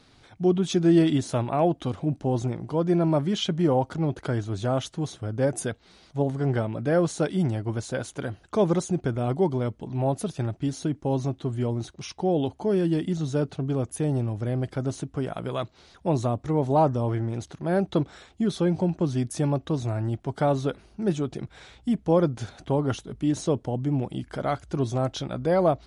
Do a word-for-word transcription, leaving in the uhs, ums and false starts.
Budući da je i sam autor u poznijim godinama više bio okrenut ka izvođaštvu svoje dece, Wolfganga Amadeusa i njegove sestre. Kao vrsni pedagog, Leopold Mozart je napisao i poznatu violinsku školu, koja je izuzetno bila cijenjena u vreme kada se pojavila. On zapravo vlada ovim instrumentom i u svojim kompozicijama to znanje i pokazuje. Međutim, i pored toga što je pisao po obimu i karakteru značajna dela,